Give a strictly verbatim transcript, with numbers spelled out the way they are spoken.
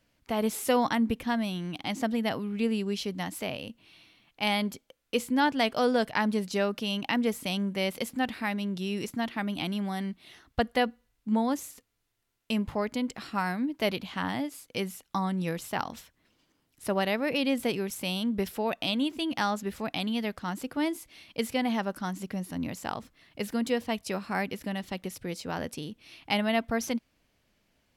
that is so unbecoming and something that really we should not say. And it's not like, oh, look, I'm just joking. I'm just saying this. It's not harming you. It's not harming anyone. But the most important harm that it has is on yourself. So whatever it is that you're saying, before anything else, before any other consequence, it's going to have a consequence on yourself. It's going to affect your heart. It's going to affect the spirituality. And when a person